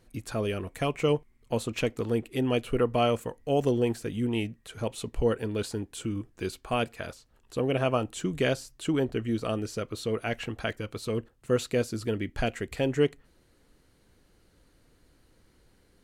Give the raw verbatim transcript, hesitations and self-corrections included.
Italiano Calcio. Also check the link in my Twitter bio for all the links that you need to help support and listen to this podcast. So I'm going to have on two guests, two interviews on this episode, action-packed episode. First guest is going to be Patrick Kendrick.